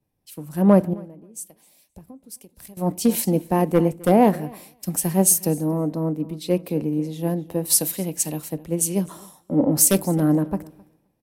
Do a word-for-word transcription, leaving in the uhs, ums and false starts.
Il faut vraiment être minimaliste. Par contre, tout ce qui est préventif n'est pas délétère, donc ça reste dans, dans des budgets que les jeunes peuvent s'offrir et que ça leur fait plaisir. On, on sait qu'on a un impact